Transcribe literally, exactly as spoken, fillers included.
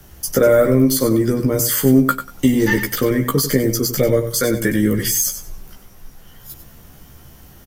Mostraron sonidos más funk y electrónicos que en sus trabajos anteriores.